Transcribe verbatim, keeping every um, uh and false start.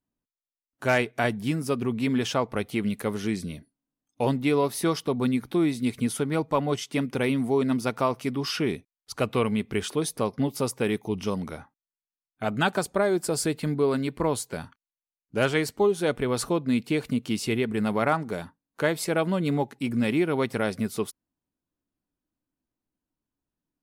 Кай один за другим лишал противников жизни. Он делал все, чтобы никто из них не сумел помочь тем троим воинам закалки души, с которыми пришлось столкнуться старику Джонга. Однако справиться с этим было непросто. Даже используя превосходные техники серебряного ранга, Кай все равно не мог игнорировать разницу в